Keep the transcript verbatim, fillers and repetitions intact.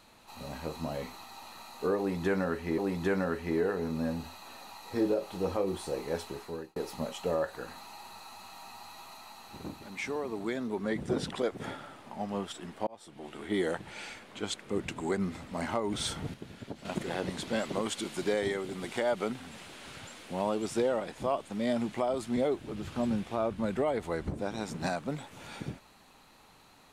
I have my early dinner here, early dinner here, and then head up to the house, I guess, before it gets much darker. I'm sure the wind will make this clip almost impossible to hear. Just about to go in my house after having spent most of the day out in the cabin. While I was there, I thought the man who plows me out would have come and plowed my driveway, but that hasn't happened.